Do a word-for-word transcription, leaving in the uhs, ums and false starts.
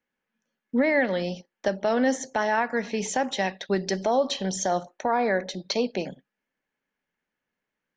Rarely, the bonus biography subject would divulge himself prior to taping.